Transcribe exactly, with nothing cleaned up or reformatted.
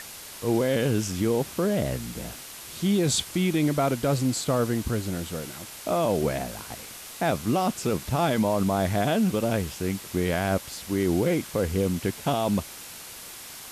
Where's your friend? He is feeding about a dozen starving prisoners right now. Oh, well, I have lots of time on my hands, but I think perhaps we wait for him to come.